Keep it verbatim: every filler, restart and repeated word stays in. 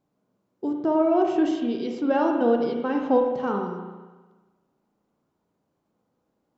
Ootoro Sushi is well known in my hometown